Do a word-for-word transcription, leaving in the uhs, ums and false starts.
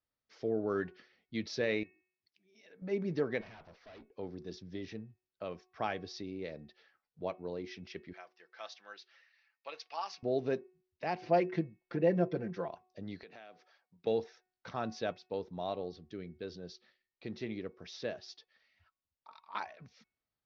forward, you'd say maybe they're going to have a fight over this vision of privacy and what relationship you have with your customers. But it's possible that that fight could could end up in a draw, and you could have both concepts, both models of doing business continue to persist. I,